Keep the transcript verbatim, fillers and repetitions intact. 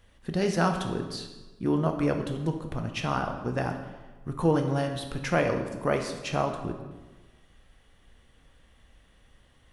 For days afterwards, you will not be able to look upon a child without recalling Lamb's portrayal of the grace of childhood.